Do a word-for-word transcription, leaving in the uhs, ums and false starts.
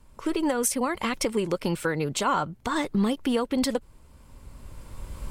including those who aren't actively looking for a new job, but might be open to the